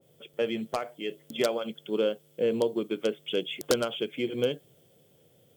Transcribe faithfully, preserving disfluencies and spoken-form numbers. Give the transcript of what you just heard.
pewien pakiet działań, które mogłyby wesprzeć te nasze firmy.